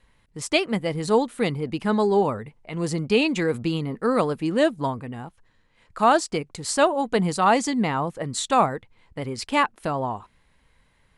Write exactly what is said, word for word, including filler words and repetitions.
The statement that his old friend had become a lord and was in danger of being an earl if he lived long enough caused Dick to so open his eyes and mouth and start that his cap fell off.